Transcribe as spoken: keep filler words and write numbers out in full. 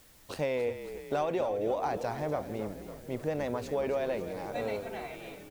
โอเคแล้วเดี๋ยวอาจจะให้แบบมีมีเพื่อนในมาช่วยด้วยอะไรอย่างเงี้ย